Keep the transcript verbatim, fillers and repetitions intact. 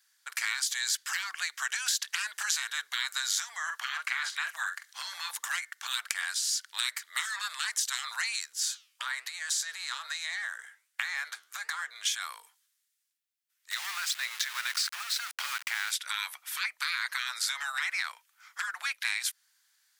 The podcast is proudly produced and presented by the Zoomer Podcast Network, home of great podcasts like Marilyn Lightstone Reads, Idea City on the Air, and The Garden Show. You're listening to an exclusive podcast of Fight Back on Zoomer Radio, heard weekdays